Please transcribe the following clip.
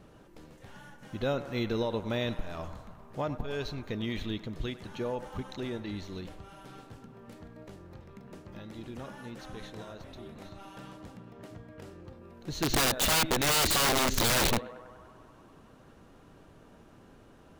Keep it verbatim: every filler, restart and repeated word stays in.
You don't need a lot of manpower. One person can usually complete the job quickly and easily. And you do not need specialized tools. This is how cheap and easy installation.